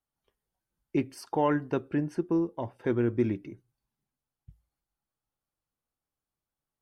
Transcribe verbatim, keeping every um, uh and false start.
It's called the principle of favorability.